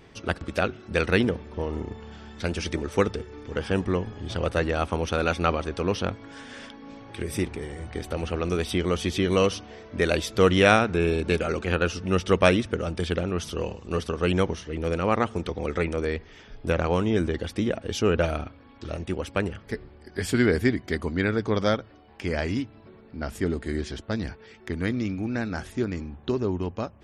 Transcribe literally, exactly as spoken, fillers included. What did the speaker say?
La capital del reino, con Sancho séptimo el Fuerte, por ejemplo, y esa batalla famosa de las Navas de Tolosa. Quiero decir que, que estamos hablando de siglos y siglos de la historia de, de lo que era nuestro país, pero antes era nuestro nuestro reino, pues reino de Navarra, junto con el reino de, de Aragón y el de Castilla. Eso era la antigua España. Que, eso te iba a decir, que conviene recordar que ahí nació lo que hoy es España, que no hay ninguna nación en toda Europa